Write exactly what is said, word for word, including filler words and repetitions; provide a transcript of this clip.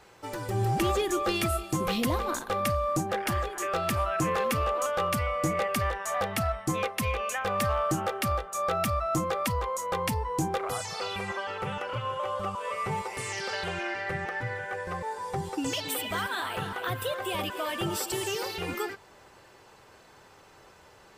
DJ Rupesh भेलामा mix by Aditya recording studio.